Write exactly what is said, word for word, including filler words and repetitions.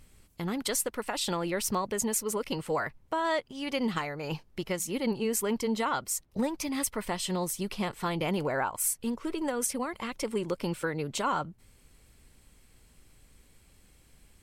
And I'm just the professional your small business was looking for. But you didn't hire me because you didn't use LinkedIn Jobs. LinkedIn has professionals you can't find anywhere else, including those who aren't actively looking for a new job,